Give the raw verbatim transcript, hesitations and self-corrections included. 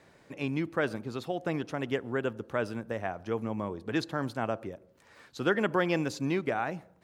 a new president, because this whole thing, they're trying to get rid of the president they have, Jovenel Moise, but his term's not up yet. So they're going to bring in this new guy,